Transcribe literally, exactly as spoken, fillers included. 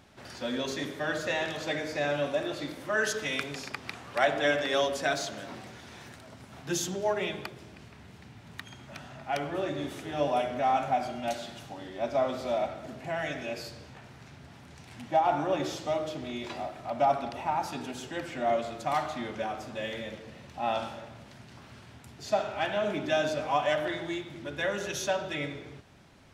So you'll see First Samuel, Second Samuel, then you'll see First Kings right there in the Old Testament. This morning, I really do feel like God has a message for you. As I was uh, preparing this, God really spoke to me uh, about the passage of Scripture I was to talk to you about today. And um, so, I know He does it all, every week, but there was just something